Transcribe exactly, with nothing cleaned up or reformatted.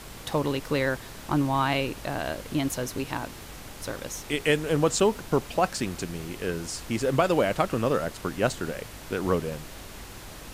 totally clear on why uh, Ian says we have service. And, and what's so perplexing to me is, he said, and by the way, I talked to another expert yesterday that wrote in,